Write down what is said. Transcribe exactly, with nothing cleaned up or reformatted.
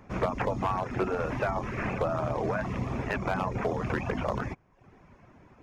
About twelve miles to the south uh, west, inbound for three six Harvard.